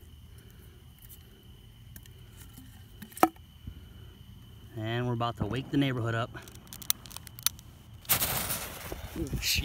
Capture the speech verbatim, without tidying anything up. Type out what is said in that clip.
And we're about to wake the neighborhood up. Oh, shit.